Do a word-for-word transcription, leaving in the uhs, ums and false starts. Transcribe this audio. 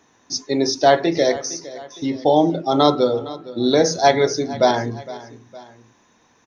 In Static X, he formed another, less aggressive band.